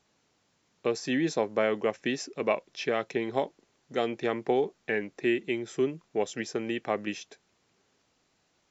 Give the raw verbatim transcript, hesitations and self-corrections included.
A series of biographies about Chia Keng Hock Gan Thiam Poh and Tay Eng Soon was recently published